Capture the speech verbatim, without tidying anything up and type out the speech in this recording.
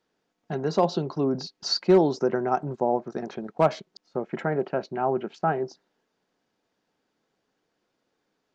And this also includes skills that are not involved with answering the questions. So if you're trying to test knowledge of science,